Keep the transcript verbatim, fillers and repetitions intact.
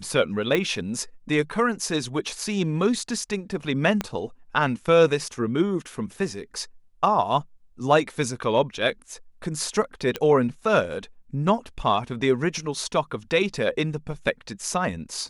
certain relations, the occurrences which seem most distinctively mental and furthest removed from physics are, like physical objects, constructed or inferred, not part of the original stock of data in the perfected science.